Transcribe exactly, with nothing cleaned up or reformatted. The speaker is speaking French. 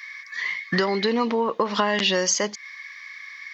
Dans de nombreux ouvrages satiriques,